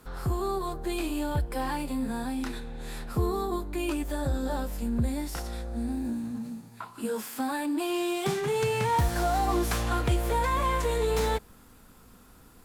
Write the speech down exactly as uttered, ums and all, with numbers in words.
Who will be your guiding line? Who will be the love you missed? Mm. You'll find me in the echoes. I'll be there in your